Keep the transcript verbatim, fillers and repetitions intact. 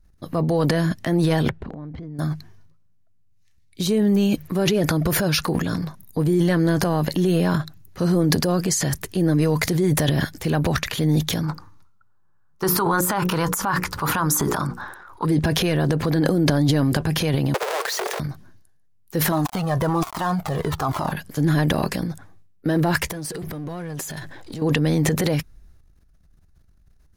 var både en hjälp och en pina. Juni var redan på förskolan och vi lämnade av Lea på hunddagiset innan vi åkte vidare till abortkliniken. Det stod en säkerhetsvakt på framsidan och vi parkerade på den undangömda parkeringen på baksidan. Det fanns inga demonstranter utanför den här dagen, men vaktens uppenbarelse gjorde mig inte direkt